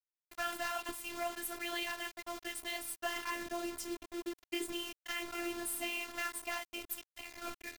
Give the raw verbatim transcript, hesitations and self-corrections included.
found out that SeaWorld is a really unethical business, but I'm going to Disney. I'm wearing the same mascot Daisy There.